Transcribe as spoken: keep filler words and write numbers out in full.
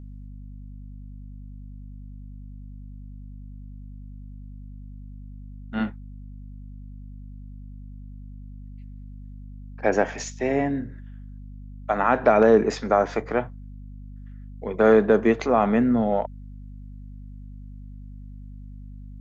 إمم. كازاخستان، أنا عدّى عليّا الاسم ده على فكرة، وده ده بيطلع منّه